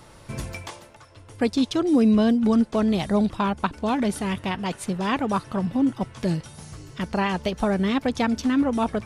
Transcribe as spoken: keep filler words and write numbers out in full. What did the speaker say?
ប្រជាជន មួយម៉ឺនបួនពាន់ នាក់រងផលប៉ះពាល់ដោយសារការដាច់សេវារបស់ក្រុមហ៊ុន Optus អត្រាអតិផរណាប្រចាំឆ្នាំរបស់